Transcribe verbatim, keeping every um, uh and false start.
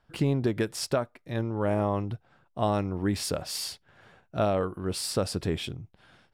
keen to get stuck in round on resus, uh, resuscitation.